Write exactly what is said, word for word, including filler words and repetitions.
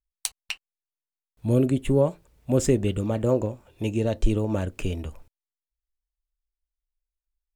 Mon gi chwo mosebedo madongo nigi ratiro mar kendo.